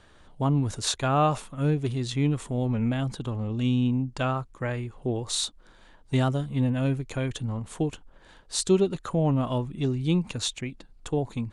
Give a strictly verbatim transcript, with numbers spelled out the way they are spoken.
one with a scarf over his uniform and mounted on a lean, dark grey horse, the other in an overcoat and on foot, stood at the corner of Ilyinka Street talking.